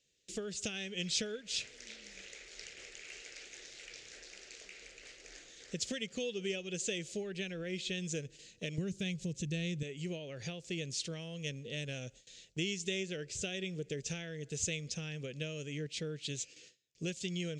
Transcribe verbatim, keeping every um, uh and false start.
First time in church. It's pretty cool to be able to say four generations, and, and we're thankful today that you all are healthy and strong, and, and uh, these days are exciting, but they're tiring at the same time, but know that your church is lifting you and